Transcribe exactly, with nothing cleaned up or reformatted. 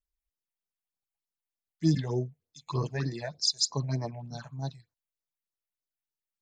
Willow y Cordelia se esconden en un armario.